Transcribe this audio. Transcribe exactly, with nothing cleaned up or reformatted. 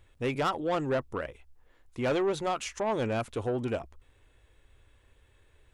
They got one rep ray. The other was not strong enough to hold it up.